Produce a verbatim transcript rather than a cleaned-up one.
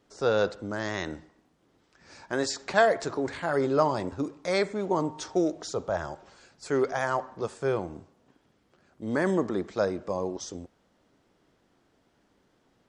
third man. And this character called Harry Lime, who everyone talks about throughout the film, memorably played by Orson.